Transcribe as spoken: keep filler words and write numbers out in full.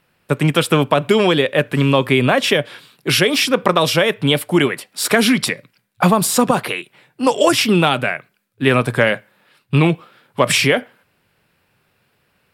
Это не то, что вы подумали, это немного иначе. Женщина продолжает не вкуривать. «Скажите, а вам с собакой? Ну, очень надо!» Лена такая: «Ну, вообще...»